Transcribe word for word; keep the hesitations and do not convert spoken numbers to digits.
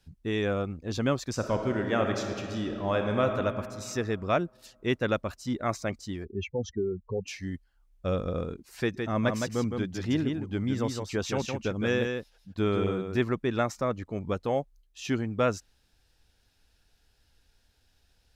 Et, euh, et j'aime bien parce que ça fait un peu le lien avec ce que tu dis. En M M A, tu as la partie cérébrale et tu as la partie instinctive. Et je pense que quand tu euh, fais un maximum de drill ou de mise en situation, tu permets de développer l'instinct du combattant sur une base